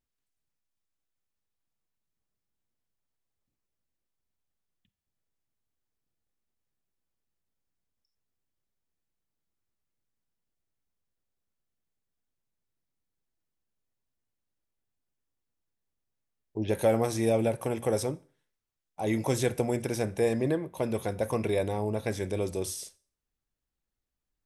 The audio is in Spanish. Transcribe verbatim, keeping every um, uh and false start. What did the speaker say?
Uy, ya acabamos así de hablar con el corazón. Hay un concierto muy interesante de Eminem cuando canta con Rihanna una canción de los dos.